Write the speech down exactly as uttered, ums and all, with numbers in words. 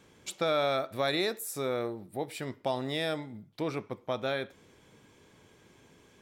что дворец, в общем, вполне тоже подпадает